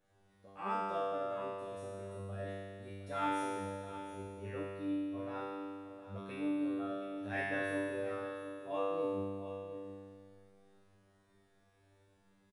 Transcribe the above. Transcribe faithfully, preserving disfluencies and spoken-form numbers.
तो आमतौर पर धान की किस्म देखो पाए ये चार से भेड़ों की औलाद, बकरियों की औलाद, गाय भैंसों की औलाद और ऊँट।